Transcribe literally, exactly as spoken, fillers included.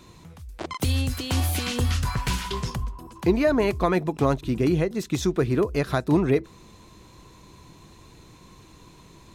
India में एक comic book launch की गई है जिसकी सुपर हीरो एक खातून रेप